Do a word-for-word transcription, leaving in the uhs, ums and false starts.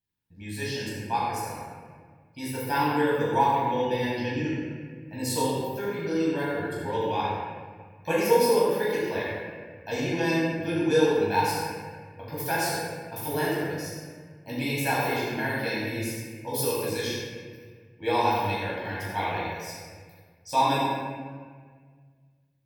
musicians in Pakistan. He is the founder of the rock and roll band Janu and has sold thirty million records worldwide. But he's also a cricket player, a U N Goodwill Ambassador, a professor, a philanthropist, and being South Asian American, he's also a physician. We all have to make our parents proud, I guess. Salman,